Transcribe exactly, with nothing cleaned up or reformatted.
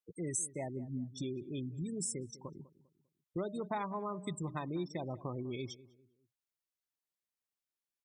اس دبلیو جی ای دی رو سرچ کنید. رادیو پیغام هم که تو همه شبکه‌های